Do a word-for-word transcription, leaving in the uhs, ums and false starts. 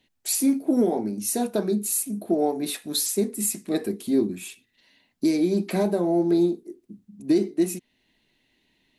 Cinco homens, certamente cinco homens com cento e cinquenta quilos. E aí cada homem de-